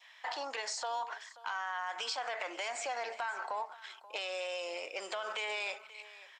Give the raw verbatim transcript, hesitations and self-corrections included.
que ingresó a dicha dependencia del banco, eh, en donde